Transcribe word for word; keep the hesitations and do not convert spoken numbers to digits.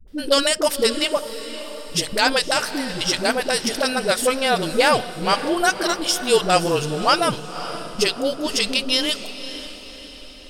Δεν τον έκοφτε τίποτα. Και μετά, και μετά και στα αναγκασόνια δουλειά μου. Μα πού να κρατιστεί ο ταυρός μου, μάνα μου. Και κούκου και κικυρίκου.